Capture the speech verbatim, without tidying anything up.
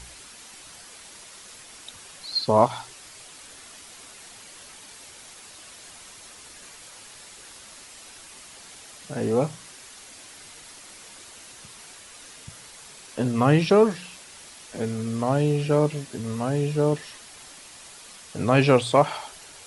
صح. ايوه. النيجر النيجر النيجر النيجر صح.